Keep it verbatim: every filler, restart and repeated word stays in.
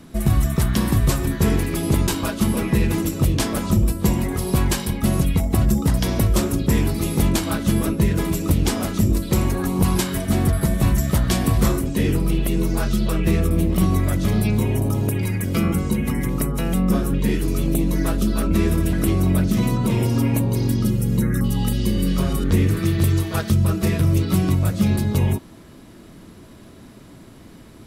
Bate pandeiro, menino, bate